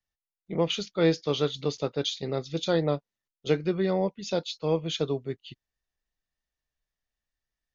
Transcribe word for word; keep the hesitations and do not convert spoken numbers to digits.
Mimo wszystko jest to rzecz dostatecznie nadzwyczajna, że gdyby ją opisać, to wyszedłby ki.